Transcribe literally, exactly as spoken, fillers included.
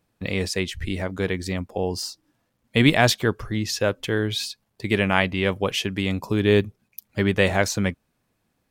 and A S H P have good examples. Maybe ask your preceptors to get an idea of what should be included. Maybe they have some